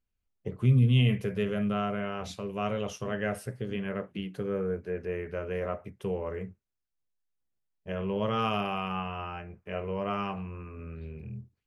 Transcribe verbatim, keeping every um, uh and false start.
E quindi niente, deve andare a salvare la sua ragazza che viene rapita da, da- da- da dei rapitori. E allora, e allora mh,